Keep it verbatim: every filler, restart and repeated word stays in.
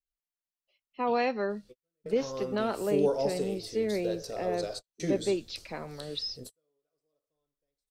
However, this did not lead to a new series of The Beachcombers.